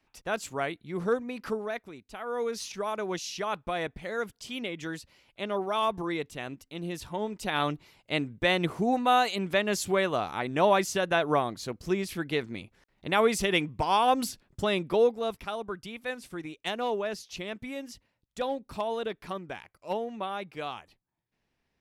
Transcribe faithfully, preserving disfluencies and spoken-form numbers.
That's right, you heard me correctly. Thairo Estrada was shot by a pair of teenagers in a robbery attempt in his hometown in Benhuma in Venezuela. I know I said that wrong, so please forgive me. And now he's hitting bombs, playing Gold Glove caliber defense for the N O S champions? Don't call it a comeback. Oh my God.